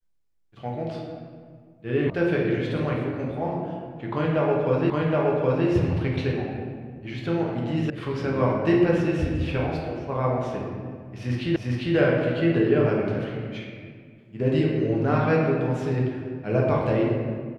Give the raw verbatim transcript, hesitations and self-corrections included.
Tu te rends compte? Et tout à fait. Et justement, il faut comprendre que quand il l'a recroisé, quand il l'a recroisé, il s'est montré clément. Et justement, ils disent qu'il faut savoir dépasser ces différences pour pouvoir avancer. Et c'est ce qu'il c'est ce qu'il a appliqué d'ailleurs avec l'Afrique du Sud. Il a dit on arrête de penser à l'apartheid,